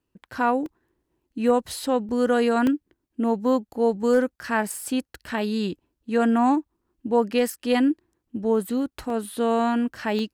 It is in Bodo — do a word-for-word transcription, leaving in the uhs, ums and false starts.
खाव यबसबोरयन नबोगबोरखारचिथखायि यन बगेसगेन बजुथजनखायिग।